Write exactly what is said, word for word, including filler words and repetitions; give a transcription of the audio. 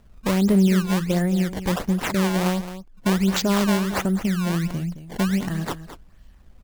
Brandon knew her bearing its business so well, when he saw there was something wanting, so he asked,